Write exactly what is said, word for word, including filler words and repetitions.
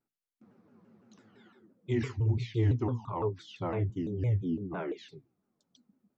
Ich muss jedoch auf zwei Dinge hinweisen.